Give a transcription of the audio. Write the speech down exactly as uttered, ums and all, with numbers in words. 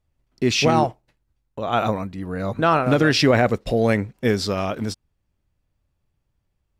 issue. Well, well I don't want to derail. No, no, no. Another no. issue I have with polling is, uh, in this